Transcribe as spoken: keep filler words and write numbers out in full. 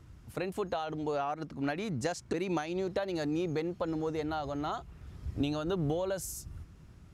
front food ஆடும்போது ஆடுறதுக்கு முன்னாடி ஜஸ்ட் வெரி மைன்யூட்டாக நீங்கள் நீ பெண்ட் பண்ணும்போது என்ன ஆகும்னா நீங்கள் வந்து போலஸ்